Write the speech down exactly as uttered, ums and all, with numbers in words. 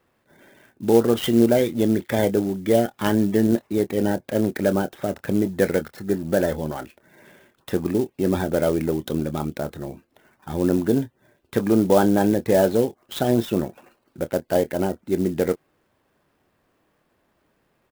በወረርሽኙ ላይ የሚካሄደው ውጊያ አንድን የጤና ጠንቅ ለማጥፋት ከሚደረግ ትግል በላይ ሆኗል። ትግሉ የማህበራዊ ለውጥም ለማምጣት ነው። አሁንም ግን ትግሉን በዋናነት የያዘው ሳይንሱ ነው። በቀጣይ ቀናት የሚደረግ